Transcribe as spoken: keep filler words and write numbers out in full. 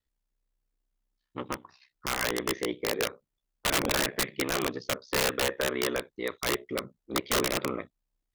हाँ, ये भी सही कह रहे हो। पर ब्रैड पिट की ना मुझे सबसे बेहतर ये लगती है फाइट क्लब, देखी होगी ना तुमने?